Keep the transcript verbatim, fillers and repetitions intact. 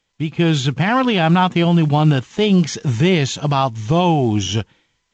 because apparently I'm not the only one that thinks this about those